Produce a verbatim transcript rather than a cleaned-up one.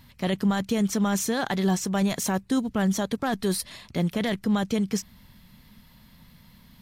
Kadar kematian semasa adalah sebanyak satu perpuluhan satu peratus dan kadar kematian kes